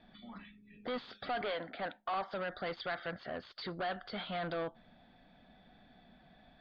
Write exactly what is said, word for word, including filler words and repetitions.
This plugin can also replace references to web to handle